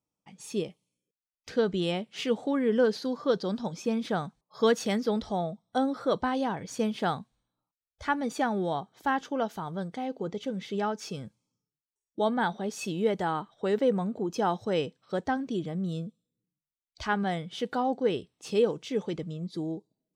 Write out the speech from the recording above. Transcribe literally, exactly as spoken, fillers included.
感谢，特别是呼日勒苏赫总统先生和前总统恩赫巴亚尔先生，他们向我发出了访问该国的正式邀请。我满怀喜悦地回味蒙古教会和当地人民，他们是高贵且有智慧的民族，